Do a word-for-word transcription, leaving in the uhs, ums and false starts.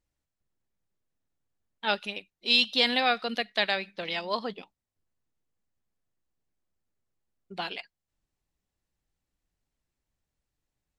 Ok. ¿Y quién le va a contactar a Victoria, vos o yo? Dale.